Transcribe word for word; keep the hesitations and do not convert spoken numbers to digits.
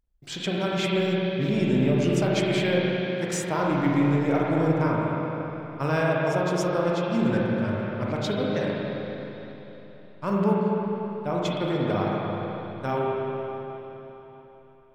Przyciągaliśmy liny, nie obrzucaliśmy się tekstami biblijnymi, argumentami, ale zaczął zadawać inne pytania. A dlaczego nie? Pan Bóg dał ci pewien dar, dał